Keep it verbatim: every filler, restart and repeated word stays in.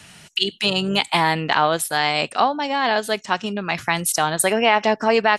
beeping and I was like, oh my God, I was like talking to my friend still and I was like, okay, I have to call you back.